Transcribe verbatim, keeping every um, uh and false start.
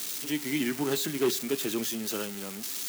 그게 일부러 했을 리가 있습니까? 제정신인 사람이라면.